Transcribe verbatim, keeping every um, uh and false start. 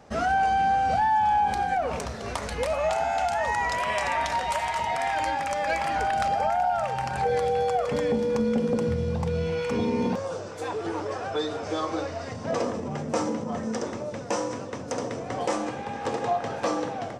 Ladies and gentlemen,